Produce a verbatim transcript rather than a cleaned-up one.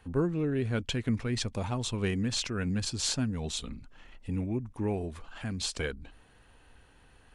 A burglary had taken place at the house of a Mister and Missus Samuelson in Wood Grove, Hampstead.